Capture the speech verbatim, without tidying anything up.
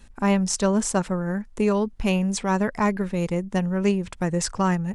I am still a sufferer, the old pains rather aggravated than relieved by this climate.